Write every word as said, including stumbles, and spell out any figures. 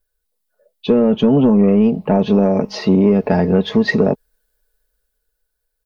这种种原因导致了企业改革初期的